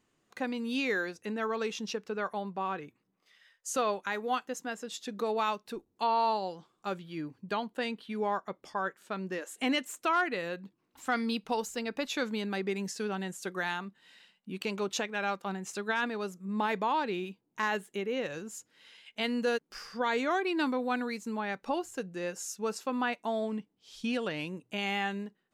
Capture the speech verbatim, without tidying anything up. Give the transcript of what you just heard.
coming years in their relationship to their own body. So I want this message to go out to all of you. Don't think you are apart from this. And it started from me posting a picture of me in my bathing suit on Instagram. You can go check that out on Instagram. It was my body as it is. And the priority number one reason why I posted this was for my own healing and